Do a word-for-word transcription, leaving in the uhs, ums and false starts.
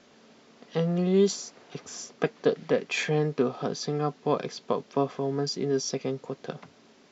analysts expect that trend to hurt Singapore's export performance in the second quarter